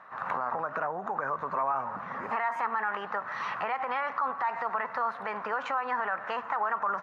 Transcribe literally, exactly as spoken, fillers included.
Claro. Con el trabuco, que es otro trabajo. Gracias, Manolito. Era tener el contacto por estos veintiocho años de la orquesta, bueno, por los